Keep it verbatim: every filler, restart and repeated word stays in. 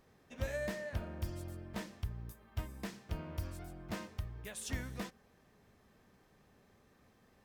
Guess you go